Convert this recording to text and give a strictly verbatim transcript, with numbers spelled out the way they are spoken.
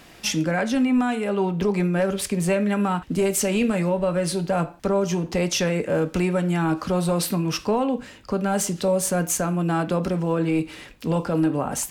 našim građanima, jer u drugim europskim zemljama djeca imaju obavezu da prođu tečaj plivanja kroz osnovnu školu. Kod nas je to sad samo na dobroj volji lokalne vlasti.